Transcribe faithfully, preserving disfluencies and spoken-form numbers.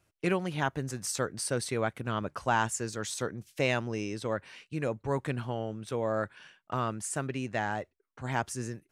it only happens in certain socioeconomic classes or certain families or, you know, broken homes or um, somebody that perhaps isn't